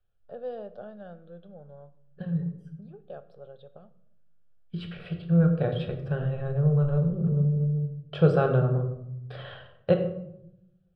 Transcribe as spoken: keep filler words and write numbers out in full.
Evet, aynen duydum onu. Evet. Niye öyle yaptılar acaba? Hiçbir fikrim yok gerçekten yani. Umarım hmm, çözerler ama. E,